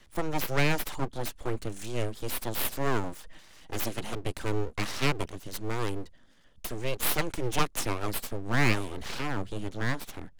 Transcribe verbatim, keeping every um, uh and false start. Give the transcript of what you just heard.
From this last hopeless point of view, he still strove, as if it had become a habit of his mind, to reach some conjecture as to where and how he had lost her.